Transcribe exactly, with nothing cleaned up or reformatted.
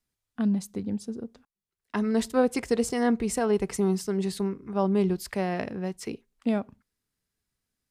A nestydím sa za to. A množstvo vecí, ktoré ste nám písali, tak si myslím, že sú veľmi ľudské veci. Jo.